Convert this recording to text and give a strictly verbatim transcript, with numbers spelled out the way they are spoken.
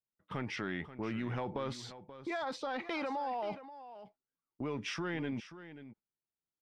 country. Will you help us? Yes, I hate them all. We'll train and train and